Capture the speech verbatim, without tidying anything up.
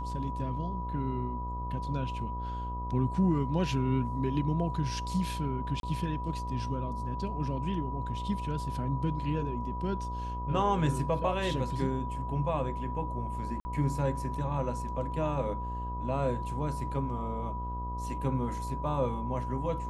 ça l'était avant que qu'à ton âge, tu vois. Pour le coup, euh, moi, je, mais les moments que je kiffe, euh, que je kiffais à l'époque, c'était jouer à l'ordinateur. Aujourd'hui, les moments que je kiffe, tu vois, c'est faire une bonne grillade avec des potes. Non, euh, mais c'est pas pareil parce que tu le compares avec l'époque où on faisait que ça, et cetera. Là, c'est pas le cas. Euh, là, tu vois, c'est comme, euh, c'est comme, je sais pas, euh, moi je le vois, tu